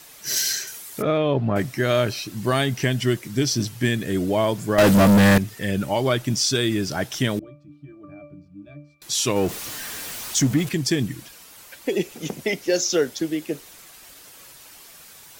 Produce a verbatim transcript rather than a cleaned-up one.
Oh my gosh, Brian Kendrick, this has been a wild ride, my man, and all I can say is I can't wait to hear what happens next. So, to be continued. Yes, sir, to be continued.